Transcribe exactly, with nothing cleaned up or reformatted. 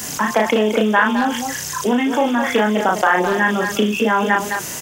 hasta que tengamos una información de papá, una noticia, una